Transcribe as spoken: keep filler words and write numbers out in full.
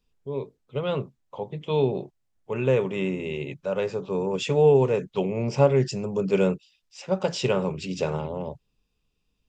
그, 그러면 거기도 원래 우리나라에서도 시골에 농사를 짓는 분들은 새벽같이 일어나서 움직이잖아.